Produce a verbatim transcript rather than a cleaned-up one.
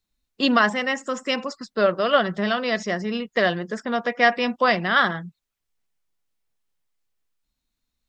Y más en estos tiempos, pues peor dolor. Entonces en la universidad sí literalmente es que no te queda tiempo de nada.